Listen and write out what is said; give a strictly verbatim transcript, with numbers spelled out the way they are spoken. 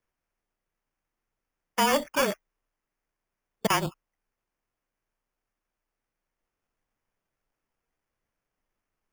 Sabes que, claro,